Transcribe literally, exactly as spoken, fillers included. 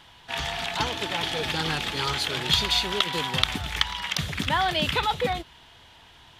I don't think I could have done that, to be honest with you. She, she really did well. Melanie, come up here and...